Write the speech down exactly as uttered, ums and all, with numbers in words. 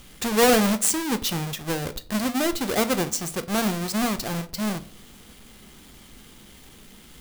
De Warenne had seen the change wrought, and had noted evidences that money was not unobtainable.